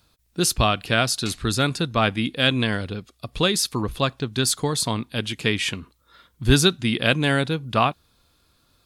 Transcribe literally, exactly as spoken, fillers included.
This podcast is presented by The Ed Narrative, a place for reflective discourse on education. Visit the ed narrative dot com.